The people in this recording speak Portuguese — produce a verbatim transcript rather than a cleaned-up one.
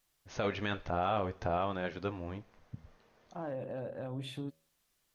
Saúde mental e tal, né? Ajuda muito. Ah, é, é, é o estilo.